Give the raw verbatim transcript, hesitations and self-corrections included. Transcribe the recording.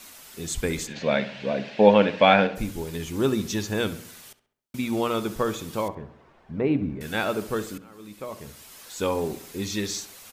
in spaces like like four hundred, five hundred people, and it's really just him, maybe one other person talking, maybe, and that other person not really talking. So it's just